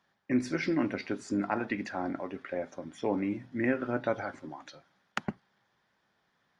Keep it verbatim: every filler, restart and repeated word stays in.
Inzwischen unterstützen alle digitalen Audioplayer von Sony mehrere Dateiformate.